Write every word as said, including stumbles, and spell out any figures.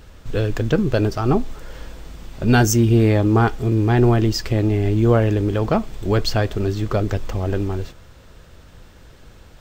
ቅድም በነፃ ነው እና እዚህ ማኑዋሊ ስካን ዩአርኤል የሚለው ጋር ዌብሳይቱን እዚሁ ጋር እንከተዋለን ማለት ነው